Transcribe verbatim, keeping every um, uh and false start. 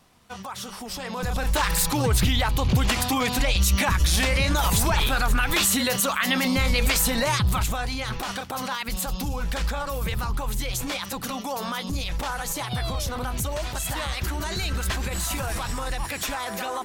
Ваших ушей мой рэп так скользкий, я тут подиктует речь, как Жириновский. Рэперов на виселицу, они меня не веселят. Ваш вариант пока понравится только корове. Волков здесь нету, кругом одни поросята. Хошь нам рацон поставь, кунолингу с Пугачёвой. Под мой рэп качает голова.